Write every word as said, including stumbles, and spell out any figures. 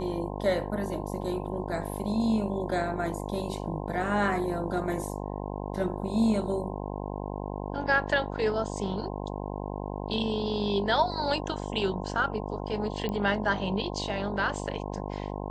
quer, por exemplo, você quer ir para um lugar frio, um lugar mais quente com praia, um lugar mais tranquilo. Um lugar tranquilo assim. E não muito frio, sabe? Porque muito frio demais dá rinite, aí não dá certo.